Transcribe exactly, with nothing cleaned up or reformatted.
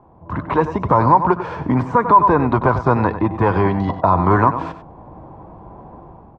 Plus classique, par exemple, une cinquantaine de personnes étaient réunies à Melun.